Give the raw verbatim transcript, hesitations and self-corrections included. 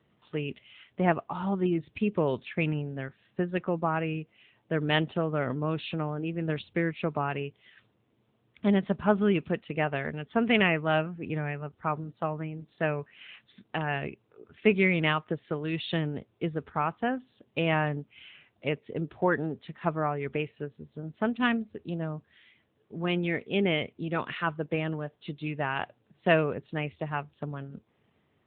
athlete. They have all these people training their physical body, their mental, their emotional, and even their spiritual body. And it's a puzzle you put together. And it's something I love. You know, I love problem solving. So uh, figuring out the solution is a process, and it's important to cover all your bases. And sometimes, you know, when you're in it, you don't have the bandwidth to do that. So it's nice to have someone